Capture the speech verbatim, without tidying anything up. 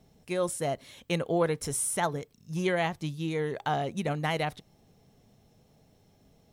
skill set in order to sell it year after year, uh, you know, night after